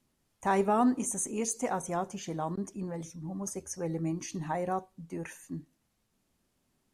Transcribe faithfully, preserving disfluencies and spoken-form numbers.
Taiwan ist das erste asiatische Land, in welchem homosexuelle Menschen heiraten dürfen.